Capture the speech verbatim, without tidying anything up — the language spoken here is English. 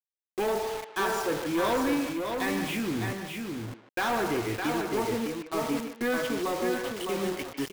both as the glory and June, validated the importance of the spiritual level of human existence.